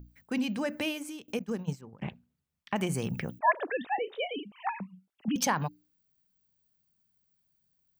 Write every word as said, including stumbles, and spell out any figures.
Quindi due pesi e due misure. Ad esempio, diciamo